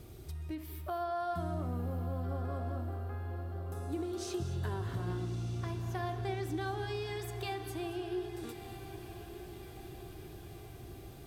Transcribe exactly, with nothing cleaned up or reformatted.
Before you mean she? Uh-huh. I thought there's no use getting